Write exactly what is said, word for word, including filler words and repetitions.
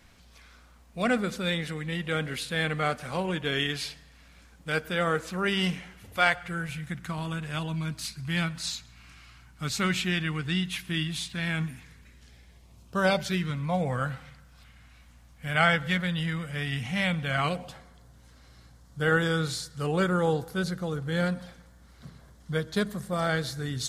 One of the things we need to understand about the holy days, that there are three factors, you could call it, elements, events, associated with each feast, and perhaps even more. And I have given you a handout. There is the literal physical event that typifies these